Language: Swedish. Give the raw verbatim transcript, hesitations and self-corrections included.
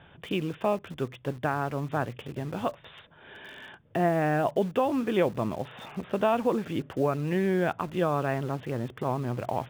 tillför produkter där de verkligen behövs. Eh, och de vill jobba med oss. Så där håller vi på nu att göra en lanseringsplan över A